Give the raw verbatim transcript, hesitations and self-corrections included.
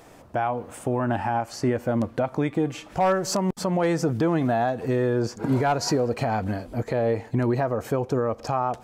about four and a half C F M of duct leakage. Part of some, some ways of doing that is you got to seal the cabinet, okay? You know, we have our filter up top.